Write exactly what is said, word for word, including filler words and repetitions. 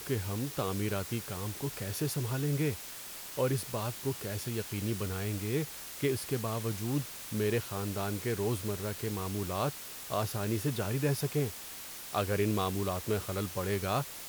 کہ ہم تعمیراتی کام کو کیسے سنبھالیں گے اور اس بات کو کیسے یقینی بنائیں گے کہ اس کے باوجود میرے خاندان کے روزمرہ کے معمولات آسانی سے جاری رہ سکیں۔ اگر ان معمولات میں خلل پڑے گا